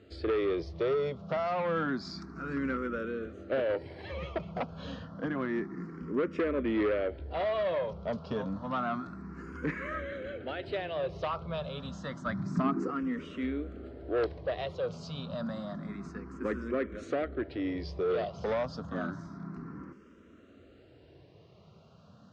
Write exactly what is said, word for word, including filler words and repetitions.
Today is Dave Powers. I don't even know who that is. Oh. Anyway, what channel do you have? Oh. I'm kidding. Hold on. I'm... My channel is Sockman eighty-six, like socks on your shoe. Well, the S O C M A N eighty-six. Like, like Socrates, the yes. philosopher. Yes.